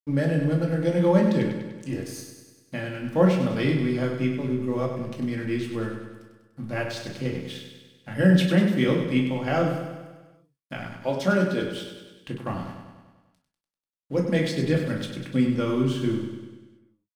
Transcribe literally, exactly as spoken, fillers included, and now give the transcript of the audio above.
men and women are going to go into. Yes. And unfortunately, we have people who grow up in communities where that's the case. Now, here in Springfield, people have uh, alternatives to crime. What makes the difference between those who